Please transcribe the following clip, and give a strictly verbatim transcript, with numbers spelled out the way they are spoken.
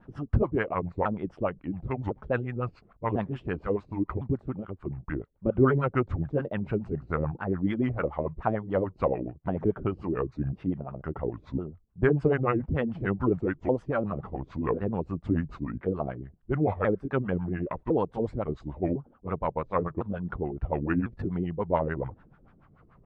是特别um, strong. It's like in terms of cleanliness, well, Language Test was the complete difference. But during 那个主线 entrance exam, I really had a hard time 要找哪个科是我要进去哪个考试。Then 所以那一天全部人在坐下那考试了，然后我是最迟一个来。Then 我还有这个 memory， after 我坐下的时候，我的爸爸在那个门口，他 wave to me， bye bye 了。